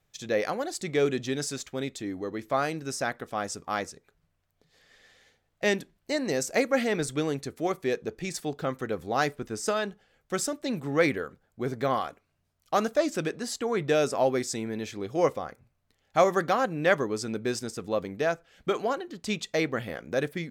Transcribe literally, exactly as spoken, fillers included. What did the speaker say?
today, I want us to go to Genesis twenty-two, where we find the sacrifice of Isaac. And in this, Abraham is willing to forfeit the peaceful comfort of life with his son for something greater with God. On the face of it, this story does always seem initially horrifying. However, God never was in the business of loving death, but wanted to teach Abraham that if he